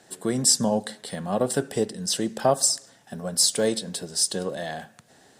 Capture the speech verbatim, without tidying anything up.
Green smoke came out of the pit in three puffs and went straight into the still air.